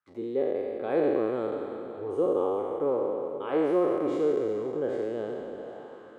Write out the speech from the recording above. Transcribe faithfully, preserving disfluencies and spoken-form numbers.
दिल्ल्या कांय प्रमाणांत म्हजो आवडटो आयझोड टी शर्ट हें म्हटल्यार